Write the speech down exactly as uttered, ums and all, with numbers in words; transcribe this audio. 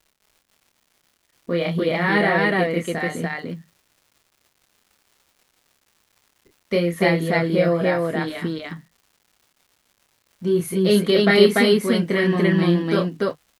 Voy a girar a ver qué te sale. Te salió geografía. Dice, ¿en qué país se encuentra el monumento